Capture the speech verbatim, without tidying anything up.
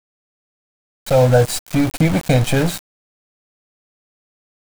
So that's two cubic inches.